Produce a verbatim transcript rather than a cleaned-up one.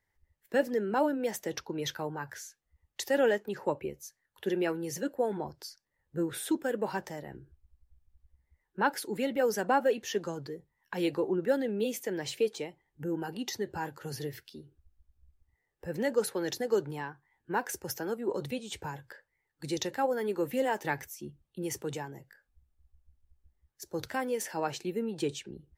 W pewnym małym miasteczku mieszkał Max, czteroletni chłopiec, który miał niezwykłą moc. Był superbohaterem. Max uwielbiał zabawę i przygody, a jego ulubionym miejscem na świecie był magiczny park rozrywki. Pewnego słonecznego dnia Max postanowił odwiedzić park, gdzie czekało na niego wiele atrakcji i niespodzianek. Spotkanie z hałaśliwymi dziećmi,